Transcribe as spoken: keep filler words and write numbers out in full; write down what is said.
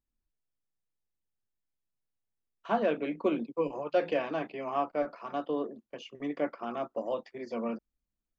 हाँ यार, बिल्कुल। देखो, होता क्या है ना कि वहाँ का खाना तो कश्मीर का खाना बहुत ही ज़बरदस्त।